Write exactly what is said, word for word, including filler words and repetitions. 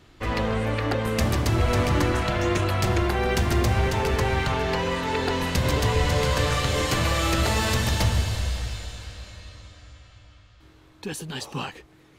That's a nice bug.